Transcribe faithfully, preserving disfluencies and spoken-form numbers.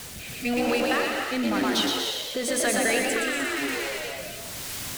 And we'll be back in March. This is a great time.